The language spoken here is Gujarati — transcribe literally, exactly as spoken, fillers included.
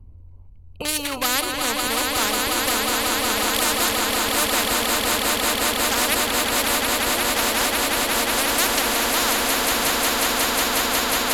એ યુવાન